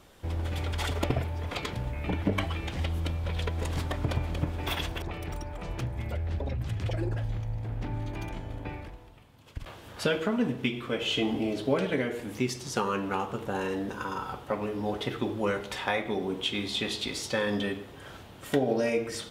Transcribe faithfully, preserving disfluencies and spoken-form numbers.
So probably the big question is, why did I go for this design rather than uh, probably a more typical work table, which is just your standard four legs,